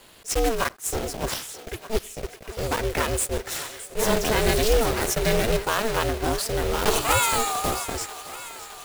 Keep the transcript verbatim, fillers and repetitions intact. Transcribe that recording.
zugewachsen, so beim Ganzen. Wie so eine kleine Ringung, als wenn du in die Badewanne wirfst und dann war das ganz, ganz groß ist.